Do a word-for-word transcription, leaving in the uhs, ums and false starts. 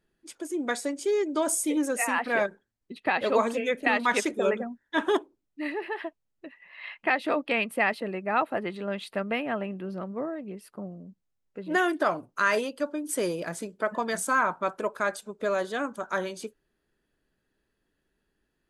tipo assim, bastante O que que docinhos, você assim, acha pra... de Eu cachorro gosto de quente? ver Você filme acha que fica mastigando. legal? Cachorro quente, você acha legal fazer de lanche também, além dos hambúrgueres com pra gente? Não, então, aí que eu pensei, assim, pra começar, pra trocar, tipo, pela janta, a gente